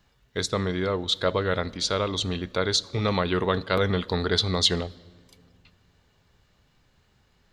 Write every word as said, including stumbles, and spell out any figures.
Esta medida buscaba garantizar a los militares una mayor bancada en el Congreso Nacional.